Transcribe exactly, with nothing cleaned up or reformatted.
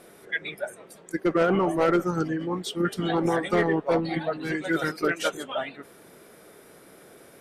The Cabana Nomad is a honeymoon suites in one of the hotel major attractions.